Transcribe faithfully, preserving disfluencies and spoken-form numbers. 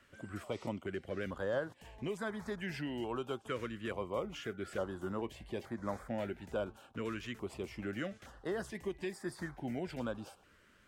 beaucoup plus fréquentes que les problèmes réels. Nos invités du jour, le docteur Olivier Revol, chef de service de neuropsychiatrie de l'enfant à l'hôpital neurologique au C H U de Lyon, et à ses côtés, Cécile Coumeau, journaliste